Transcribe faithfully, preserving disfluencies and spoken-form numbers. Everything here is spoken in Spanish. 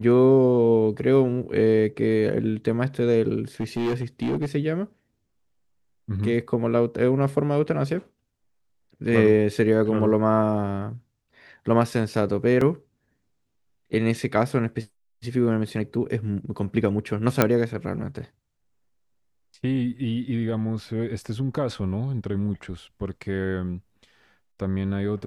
Yo creo eh, que el tema este del suicidio asistido que se llama, Ujú. que es como la, eut- es una forma de eutanasia, Claro, eh, sería como lo claro. más, lo más sensato, pero en ese caso en específico que me mencioné tú, es, mu- me complica mucho. No sabría qué hacer realmente. Sí, y, y digamos, eh, este es un caso, ¿no? Entre muchos, porque mm, también hay otro